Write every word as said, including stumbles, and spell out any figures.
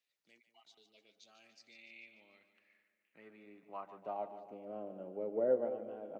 Maybe watch a, like a Giants game or maybe watch a Dodgers game. I don't know. Where, wherever I'm at,